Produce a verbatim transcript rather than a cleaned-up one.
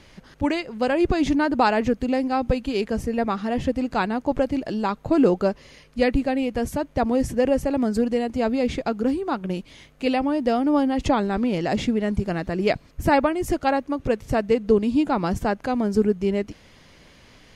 पुढे वरळी पैजनाथ बारा ज्योतिर्लिंगांपैकी एक असलेल्या महाराष्ट्रातील कानाकोपऱ्यातील लाखो लोक या ठिकाणी येत असतात, त्यामुळे सदर रस्त्याला मंजुरी देण्यात यावी अशी आग्रही मागणी केल्यामुळे दळणवळणास चालना मिळेल अशी विनंती करण्यात आली आहे. साहेबांनी सकारात्मक प्रतिसाद देत दोन्ही कामास तात्काळ मंजुरी देण्यात